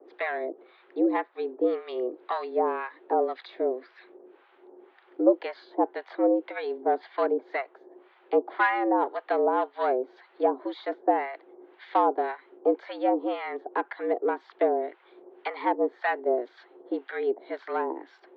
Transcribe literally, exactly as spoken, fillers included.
Spirit, you have redeemed me, O Yah, El of truth. Lucas chapter twenty-three, verse forty-six. And crying out with a loud voice, Yahusha said, Father, into your hands I commit my spirit. And having said this, he breathed his last.